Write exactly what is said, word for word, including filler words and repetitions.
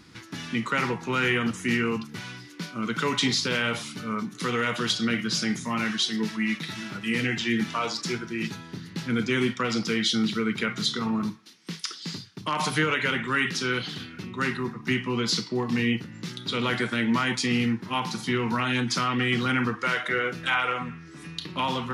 incredible play on the field, uh, the coaching staff uh, for their efforts to make this thing fun every single week, uh, the energy and positivity, and the daily presentations really kept us going. Off the field, I got a great, uh, great group of people that support me. So I'd like to thank my team, off the field, Ryan, Tommy, Leonard, Rebecca, Adam, Oliver.